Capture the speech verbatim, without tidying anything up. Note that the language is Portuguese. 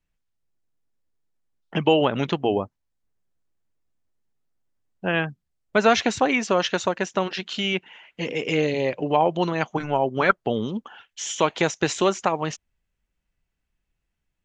É boa, é muito boa. É. Mas eu acho que é só isso, eu acho que é só a questão de que é, é, é, o álbum não é ruim, o álbum é bom, só que as pessoas estavam